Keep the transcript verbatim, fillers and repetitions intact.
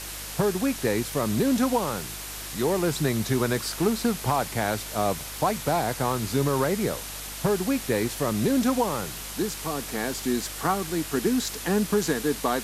Heard weekdays from noon to one. You're listening to an exclusive podcast of Fight Back on Zoomer Radio. Heard weekdays from noon to one. This podcast is proudly produced and presented by